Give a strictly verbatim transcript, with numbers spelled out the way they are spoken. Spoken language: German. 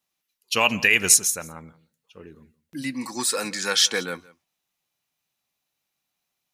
Jordan Davis ist der Name. Entschuldigung. Lieben Gruß an dieser Stelle.